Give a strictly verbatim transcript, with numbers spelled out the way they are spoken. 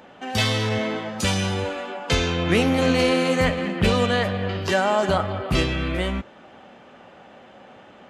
မင်းကလေးနဲ့တို့နဲ့ကြားက